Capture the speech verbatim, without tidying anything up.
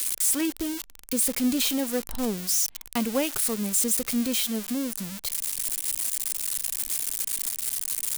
Sleeping is the condition of repose, and wakefulness is the condition of movement.